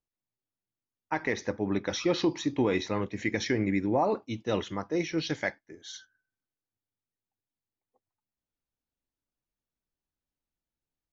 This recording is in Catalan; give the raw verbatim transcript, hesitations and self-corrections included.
Aquesta publicació substitueix la notificació individual i té els mateixos efectes.